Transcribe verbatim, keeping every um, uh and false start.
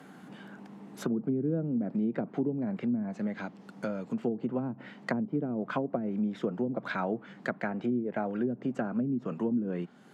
สมมติมีเรื่องแบบนี้กับผู้ร่วมงานขึ้นมาใช่ไหมครับเอ่อคุณโฟคิดว่าการที่เราเข้าไปมีส่วนร่วมกับเขากับการที่เราเลือกที่จะไม่มีส่วนร่วมเลย